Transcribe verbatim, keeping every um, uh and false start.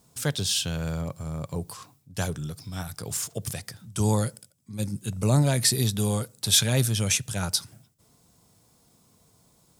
offertes uh, uh, ook duidelijk maken of opwekken? Door, met, het belangrijkste is door te schrijven zoals je praat.